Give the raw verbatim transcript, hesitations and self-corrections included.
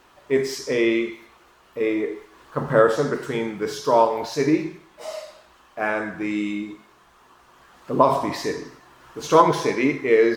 It's a, a comparison between the strong city and the, the lofty city. The strong city is